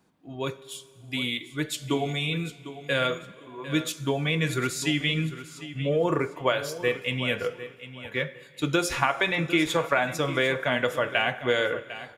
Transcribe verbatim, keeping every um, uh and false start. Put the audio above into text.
which the which domain uh, which domain is receiving more requests than any other. Okay, so this happened in case of ransomware kind of attack, where